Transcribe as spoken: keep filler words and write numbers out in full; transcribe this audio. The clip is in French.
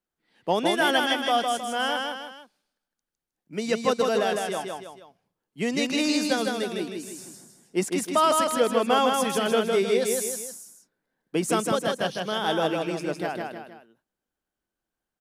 On est dans le même bâtiment, mais il n'y a pas de relation. Il y a une église dans une église. Et ce qui se passe, c'est que le moment où ces gens-là vieillissent, ils ne sentent pas d'attachement à leur église locale.